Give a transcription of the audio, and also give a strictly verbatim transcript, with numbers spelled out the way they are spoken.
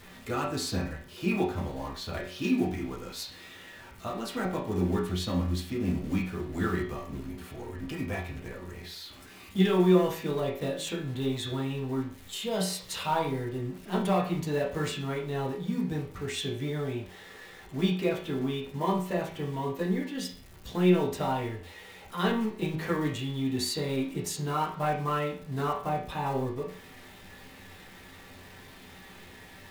God the center. He will come alongside. He will be with us. Uh, let's wrap up with a word for someone who's feeling weak or weary about moving forward and getting back into that race. You know, we all feel like that certain days, Wayne. We're just tired. And I'm talking to that person right now that you've been persevering week after week, month after month, and you're just plain old tired. I'm encouraging you to say, it's not by might, not by power, but